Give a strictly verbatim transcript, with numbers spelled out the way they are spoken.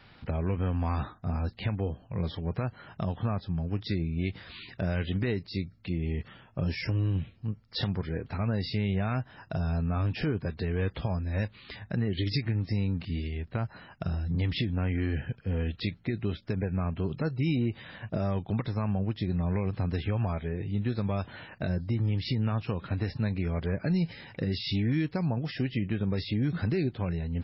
다 로베마 아 캠보 라소보다 코나츠 몽부지 어 림베지기 슝 첨부를 당나신야 낭추의 대외 토네 아니 리지근진기다 님시나유 직계도 스테베나도 다디 곰버타상 몽부지기 나로를 단다 요마레 인도점바 디 님시나초 칸데스난기 요레 아니 시유다 몽부 수지 유도점바 시유 칸데 토리아 님